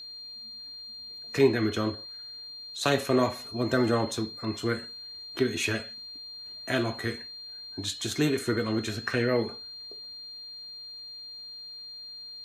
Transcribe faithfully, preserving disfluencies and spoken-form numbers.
clean demijohn, siphon off one demijohn onto, onto it, give it a shake, airlock it, and just, just leave it for a bit longer just to clear out.